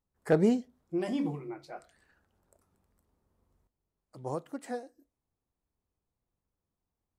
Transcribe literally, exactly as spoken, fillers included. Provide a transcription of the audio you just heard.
कभी नहीं भूलना चाहते। बहुत कुछ है